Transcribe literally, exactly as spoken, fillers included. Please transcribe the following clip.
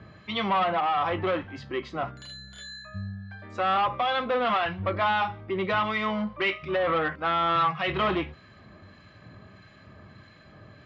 Yun yung mga naka-hydraulic disc brakes na. Sa pakiramdam naman, pagka piniga mo yung brake lever ng hydraulic,